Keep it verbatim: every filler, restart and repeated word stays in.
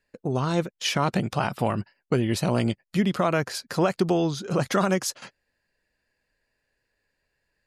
live shopping platform, whether you're selling beauty products, collectibles, electronics.